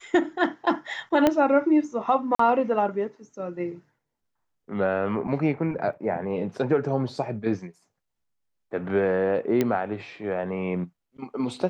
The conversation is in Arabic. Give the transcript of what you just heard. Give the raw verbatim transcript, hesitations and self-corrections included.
وانا شرفني بصحاب معارض العربيات في السعوديه. ما ممكن يكون يعني انت انت قلت هو مش صاحب بيزنس. طب ايه معلش يعني م- مستثمر